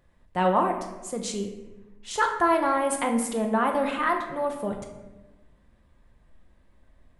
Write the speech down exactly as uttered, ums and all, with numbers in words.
Thou art, said she. Shut thine eyes, and stir neither hand nor foot.